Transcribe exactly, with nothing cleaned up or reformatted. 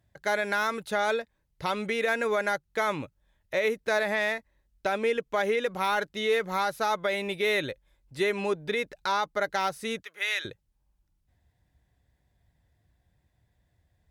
एकर नाम छल थम्बिरन वनक्कम। एहि तरहेँ तमिल पहिल भारतीय भाषा बनि गेल जे मुद्रित आ प्रकाशित भेल।